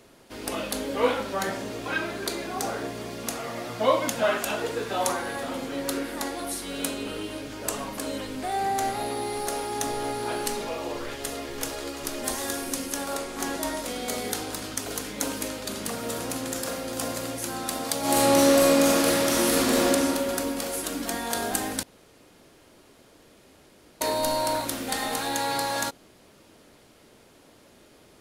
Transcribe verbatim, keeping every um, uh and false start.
What? COVID price. Why am I putting a dollar? COVID price. I think it's a dollar every time.